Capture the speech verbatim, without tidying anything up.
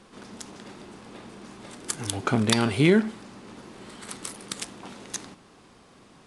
And we'll come down here.